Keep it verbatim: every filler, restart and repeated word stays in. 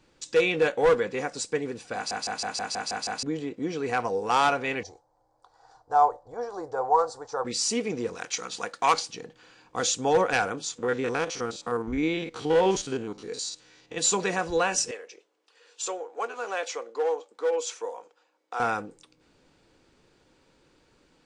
stay in that orbit, they have to spend even faster. We usually have a lot of energy. Now, usually the ones which are receiving the electrons, like oxygen, are smaller atoms where the electrons are really close to the nucleus, and so they have less energy. So when an electron goes, goes from um,